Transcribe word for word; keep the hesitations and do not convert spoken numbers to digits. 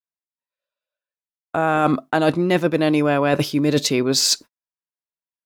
Um, and I'd never been anywhere where the humidity was